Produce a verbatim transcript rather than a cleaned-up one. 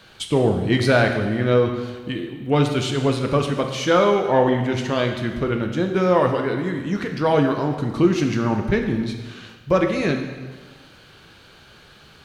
story. Exactly. You know, was the was it supposed to be about the show, or were you just trying to put an agenda? Or like, you you can draw your own conclusions, your own opinions. But again,